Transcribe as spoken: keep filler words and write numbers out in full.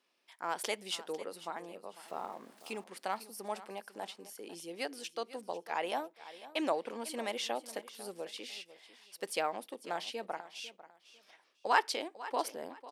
а, след висшето образование в а, кинопространството, за да може по някакъв начин да се изявят, защото в България е много трудно да си намериш работа, след като завършиш специалност от нашия бранш. Обаче, после